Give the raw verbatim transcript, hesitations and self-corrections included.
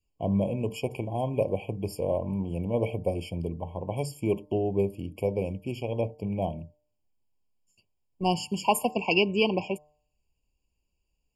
أما إنه بشكل عام لا، بحب س- يعني ما بحب أعيش عند البحر، بحس في رطوبة، في كذا، يعني في شغلات تمنعني. مش مش حاسه في الحاجات دي، انا بحس